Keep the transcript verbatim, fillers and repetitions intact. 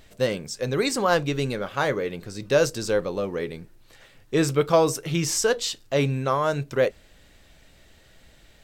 things. And the reason why I'm giving him a high rating, because he does deserve a low rating, is because he's such a non-threat.